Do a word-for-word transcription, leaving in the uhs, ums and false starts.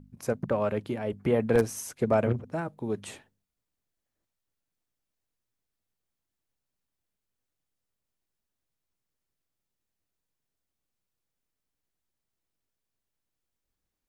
Concept और है कि आईपी एड्रेस के बारे में पता है आपको कुछ?